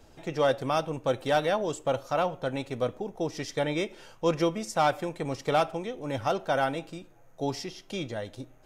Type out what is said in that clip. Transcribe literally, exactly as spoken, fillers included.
कि जो एतमाद उन पर किया गया वो उस पर खरा उतरने की भरपूर कोशिश करेंगे और जो भी सहाफ़ियों की मुश्किलात होंगे उन्हें हल कराने की कोशिश की जाएगी।